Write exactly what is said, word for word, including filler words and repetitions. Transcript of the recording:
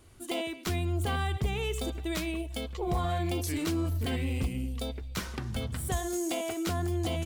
Day brings our days to three. One, two, three. Sunday, Monday,